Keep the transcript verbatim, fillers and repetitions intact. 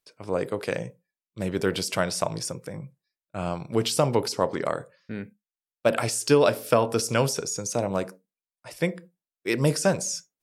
of like, okay, maybe they're just trying to sell me something, um, which some books probably are. Mm. But I still, I felt this gnosis inside. I'm like, I think it makes sense.